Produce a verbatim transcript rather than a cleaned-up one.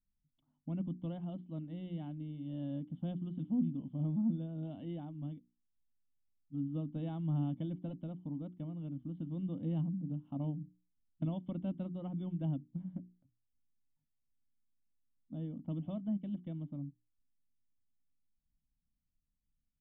وانا كنت رايح اصلا ايه يعني آه، كفايه فلوس الفندق فاهم لا لا، ايه يا عم هج- بالظبط، ايه يا عم هكلف تلات آلاف خروجات كمان غير فلوس الفندق، ايه يا عم ده حرام. انا اوفر تلات آلاف دول راح بيهم دهب. ايوه، طب الحوار ده هيكلف كام مثلا؟